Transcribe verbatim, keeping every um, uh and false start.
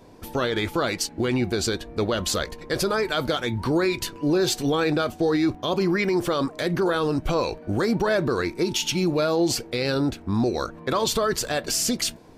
Friday Frights when you visit the website. And tonight I've got a great list lined up for you. I'll be reading from Edgar Allan Poe, Ray Bradbury, H G Wells, and more. It all starts at six